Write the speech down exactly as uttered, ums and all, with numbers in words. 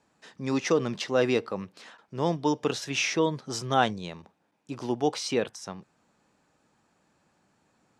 неученым человеком, но он был просвещен знанием и глубок сердцем.